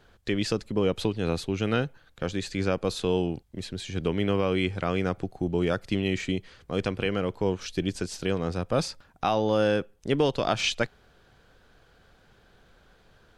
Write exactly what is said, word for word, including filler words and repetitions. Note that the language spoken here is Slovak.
Tie výsledky boli absolútne zaslúžené. Každý z tých zápasov, myslím si, že dominovali, hrali na puku, boli aktívnejší. Mali tam priemer okolo štyridsať striel na zápas, ale nebolo to až tak